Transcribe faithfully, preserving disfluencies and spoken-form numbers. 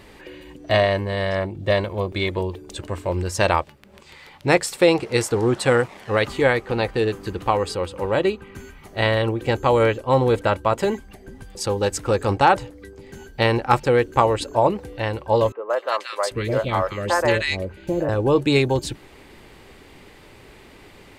and um, then we'll be able to perform the setup. Next thing is the router. Right here I connected it to the power source already, and we can power it on with that button. So let's click on that, and after it powers on and all of the L E D lamps right here are static, uh, we'll be able to